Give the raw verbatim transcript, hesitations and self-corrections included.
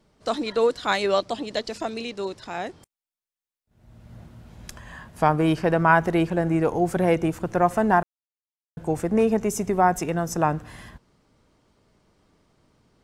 Toch niet doodgaan, je wilt toch niet dat je familie doodgaat? Vanwege de maatregelen die de overheid heeft getroffen naar de COVID negentien situatie in ons land